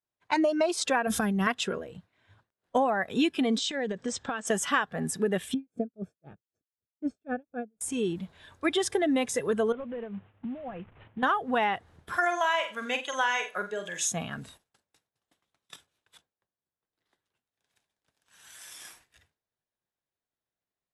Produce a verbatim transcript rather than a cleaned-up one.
And they may stratify naturally. Or you can ensure that this process happens with a few simple steps. To stratify the seed, we're just going to mix it with a little bit of moist, not wet, perlite, vermiculite, or builder's sand.